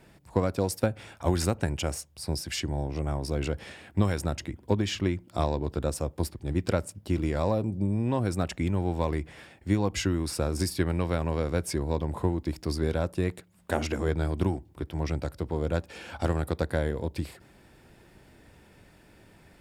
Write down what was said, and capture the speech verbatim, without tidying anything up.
v chovateľstve. A už za ten čas som si všimol, že naozaj, že mnohé značky odišli, alebo teda sa postupne vytratili, ale mnohé značky inovovali, vylepšujú sa, zistíme nové a nové veci ohľadom chovu týchto zvieratiek, každého jedného druhu, keď to môžem takto povedať. A rovnako tak aj o tých